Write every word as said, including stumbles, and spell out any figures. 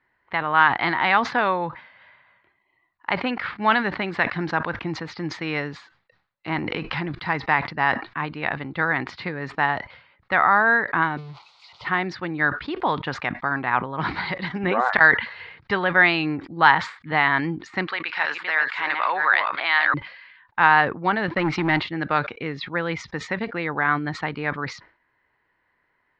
that a lot. And I also, I think one of the things that comes up with consistency is, and it kind of ties back to that idea of endurance too, is that there are um, times when your people just get burned out a little bit and they right. start delivering less than simply because they're kind of over it. And uh, one of the things you mentioned in the book is really specifically around this idea of res-